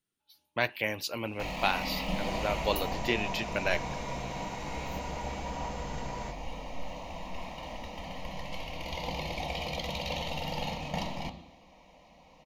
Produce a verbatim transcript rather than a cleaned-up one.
McCain's amendment passed, an example of the Detainee Treatment Act.